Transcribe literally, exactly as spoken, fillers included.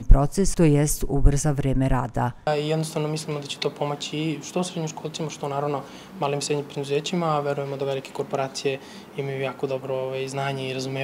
proces, to jest ubrza vreme rada. Jednostavno mislimo da će to pomoći što srednjoškolcima, što naravno malim i srednjim preduzećima, a verujemo da velike korporacije imaju jako dobro znanje i razumevanje